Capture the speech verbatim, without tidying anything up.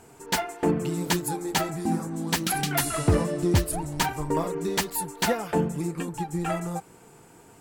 Give it to me, baby, I'm waiting. You can update me if I'm outdated. Yeah, we gon' keep it on up.